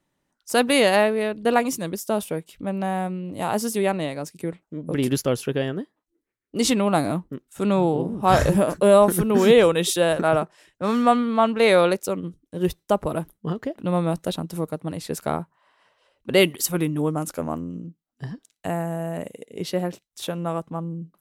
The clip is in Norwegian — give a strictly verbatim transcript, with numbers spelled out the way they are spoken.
Så jeg blir, jeg, det er lenge siden jeg blir starstruck, men um, ja, jeg synes jo Jenny er ganske kul. Blir du starstruck av Jenny? Ikke nå lenger, for nå, har, ja, for nå er hun ikke, neida. Man, man blir jo litt sånn rutta på det, okay. Når man møter kjente folk, at man ikke skal, men det er selvfølgelig noen mennesker man uh-huh. eh, ikke helt skjønner at man